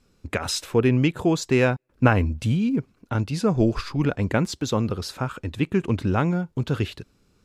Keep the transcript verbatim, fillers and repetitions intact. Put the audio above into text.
Gast vor den Mikros, der, nein, die an dieser Hochschule ein ganz besonderes Fach entwickelt und lange unterrichtet.